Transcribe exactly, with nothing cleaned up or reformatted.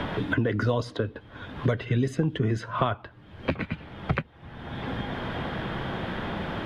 and exhausted, but he listened to his heart.